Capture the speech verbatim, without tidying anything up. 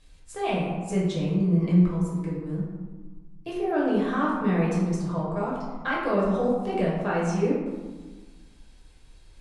"Say," said Jane in an impulse of goodwill, "if you're only half married to Mister Holcroft, I'd go with a whole figure if I was you."